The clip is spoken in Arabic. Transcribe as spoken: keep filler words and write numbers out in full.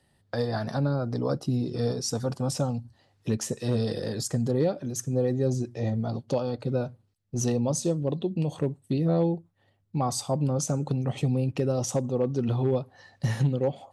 آه، يعني انا دلوقتي آه، سافرت مثلا الإكس- آه، اسكندريه الاسكندريه دي ز- آه، منطقه كده زي مصيف برضو بنخرج فيها و- مع اصحابنا مثلا ممكن نروح يومين كده صد رد اللي هو نروح